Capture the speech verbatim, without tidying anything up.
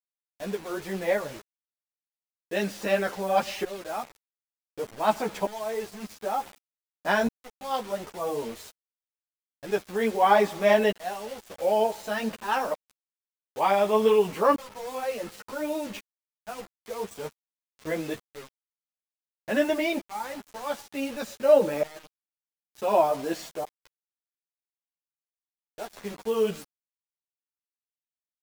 and the Virgin Mary. Then Santa Claus showed up with lots of toys and stuff, and swaddling clothes. And the three wise men and elves all sang carols, while the little drummer boy and Scrooge helped Joseph trim the tree. And in the meantime, Frosty the Snowman saw this stuff. That concludes